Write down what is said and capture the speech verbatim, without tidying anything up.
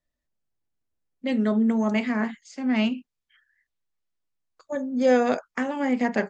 หนึ่งนมนัวไหมคะใช่ไหมคนเยอะอร่อยค่ะแต่